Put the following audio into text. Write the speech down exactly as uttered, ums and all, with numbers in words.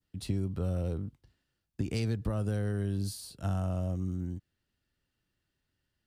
YouTube, uh, the Avid Brothers, um,